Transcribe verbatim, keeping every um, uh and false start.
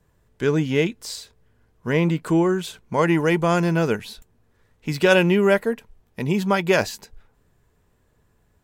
Billy Yates, Randy Coors, Marty Raybon, and others. He's got a new record, and he's my guest.